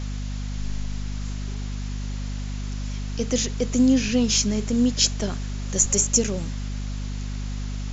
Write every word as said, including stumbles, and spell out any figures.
Это же это не женщина, это мечта. Тестостерон.